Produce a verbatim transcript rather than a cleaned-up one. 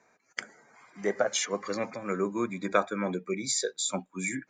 Des patchs représentant le logo du département de police sont cousus